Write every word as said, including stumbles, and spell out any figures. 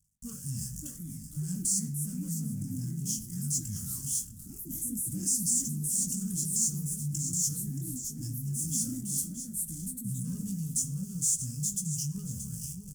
Devoting its window space to jewelry.